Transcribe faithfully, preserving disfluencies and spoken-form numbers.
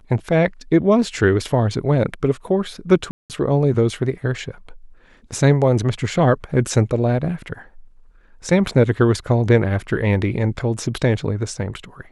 In fact, it was true as far as it went, but of course the tools were only those for the airship, the same ones Mister Sharp had sent the lad after. Sam Snedeker was called in after Andy and told substantially the same story.